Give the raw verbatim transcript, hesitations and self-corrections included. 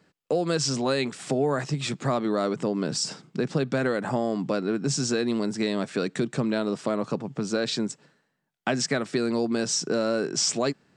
Ole Miss is laying four. I think you should probably ride with Ole Miss. They play better at home, but this is anyone's game. I feel like could come down to the final couple of possessions. I just got a feeling Ole Miss uh, slight